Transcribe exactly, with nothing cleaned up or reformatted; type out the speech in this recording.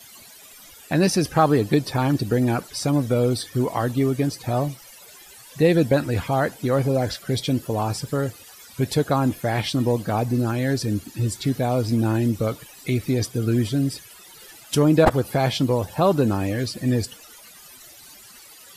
And this is probably a good time to bring up some of those who argue against hell. David Bentley Hart, the Orthodox Christian philosopher who took on fashionable God deniers in his two thousand nine book, Atheist Delusions, joined up with fashionable hell deniers in his